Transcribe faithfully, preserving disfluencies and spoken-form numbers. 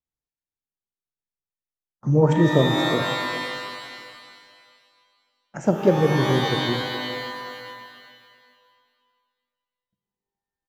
Mostly songs तो सबकी अपनी अपनी फेवरेट होती है।